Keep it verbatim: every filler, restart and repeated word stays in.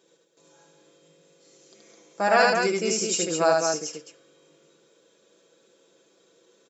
парад две тысячи двадцать